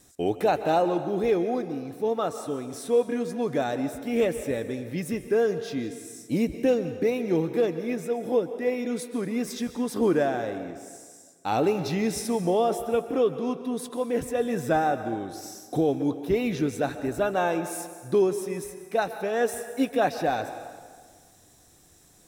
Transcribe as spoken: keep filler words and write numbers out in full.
O catálogo reúne informações sobre os lugares que recebem visitantes e também organizam roteiros turísticos rurais. Além disso, mostra produtos comercializados, como queijos artesanais, doces, cafés e cachaça.